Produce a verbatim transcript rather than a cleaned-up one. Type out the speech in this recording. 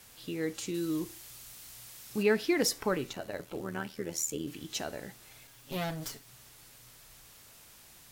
here to, we are here to support each other, but we're not here to save each other. And